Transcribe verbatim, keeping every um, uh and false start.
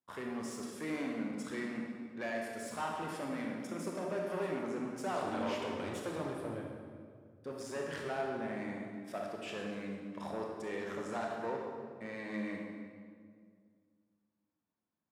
צריכים נוספים, הם צריכים להעיף את השחק לפעמים, הם צריכים לעשות הרבה דברים, אבל זה מוצר. באינסטגרם לפעמים. טוב, זה בכלל פקטור שאני פחות חזק בו.